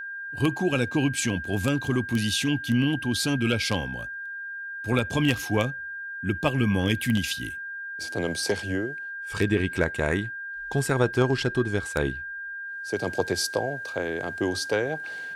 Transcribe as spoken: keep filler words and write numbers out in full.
Recours à la corruption pour vaincre l'opposition qui monte au sein de la Chambre. Pour la première fois, le Parlement est unifié. C'est un homme sérieux. Frédéric Lacaille, conservateur au château de Versailles. C'est un protestant, très, un peu austère,